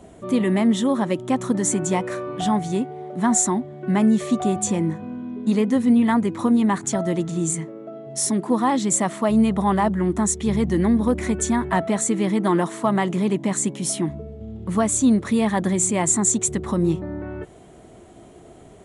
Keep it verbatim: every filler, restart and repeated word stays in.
Le même jour avec quatre de ses diacres, Janvier, Vincent, Magnifique et Étienne. Il est devenu l'un des premiers martyrs de l'Église. Son courage et sa foi inébranlable ont inspiré de nombreux chrétiens à persévérer dans leur foi malgré les persécutions. Voici une prière adressée à saint Sixte Ier.